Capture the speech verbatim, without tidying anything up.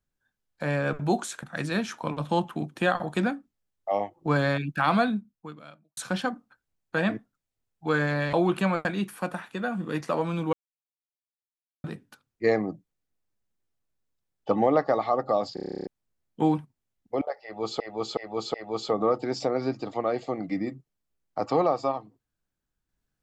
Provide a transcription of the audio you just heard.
آه، بوكس كانت عايزاه شوكولاتات وبتاع وكده، اه. ويتعمل ويبقى بوكس خشب، م. فاهم؟ واول كده ما الاقيه اتفتح كده يبقى يطلع بقى منه الولد. جامد. طب ما اقول لك على حركه عصريه. قول. بقول لك ايه، بص بص بص بص هو دلوقتي لسه نازل تليفون ايفون جديد، هاتهولها يا صاحبي.